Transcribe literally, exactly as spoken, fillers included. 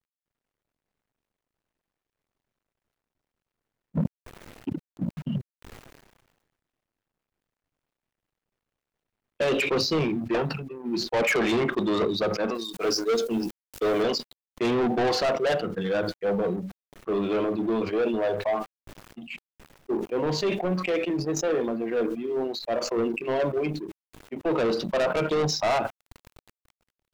É, tipo assim, dentro do esporte olímpico, dos atletas brasileiros, pelo menos, tem o Bolsa Atleta, tá ligado? Que é o programa do governo lá e tal. Eu não sei quanto que é que eles recebem, mas eu já vi uns caras falando que não é muito. E, pô, cara, se tu parar pra pensar,